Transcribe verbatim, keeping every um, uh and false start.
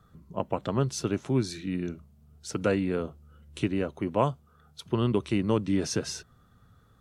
apartament, să refuzi să dai chiria cuiva, spunând ok, no D S S.